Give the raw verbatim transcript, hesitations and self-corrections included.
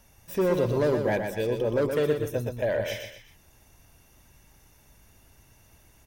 Field and Low Bradfield are located within the parish.